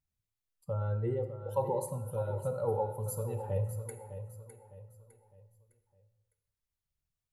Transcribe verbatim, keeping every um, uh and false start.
فليه خطوة أصلا ف- فرق أو أو فيصلية في حياتي.